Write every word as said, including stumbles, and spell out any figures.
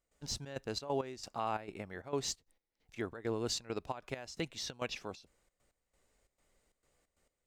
Smith. As always, I am your host. If you're a regular listener to the podcast, thank you so much for